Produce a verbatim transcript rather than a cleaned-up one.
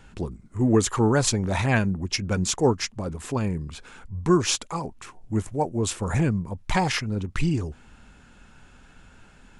who was caressing the hand which had been scorched by the flames, burst out with what was for him a passionate appeal.